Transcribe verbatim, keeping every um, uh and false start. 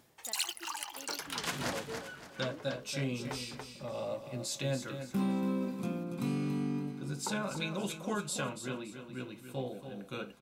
that that change uh, in standard, because it sounds. I mean, those chords sound really, really full and good.